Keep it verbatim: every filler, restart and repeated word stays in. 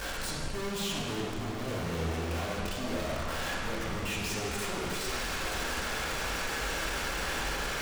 Suppose you wake in the morning without a key. What would you say first?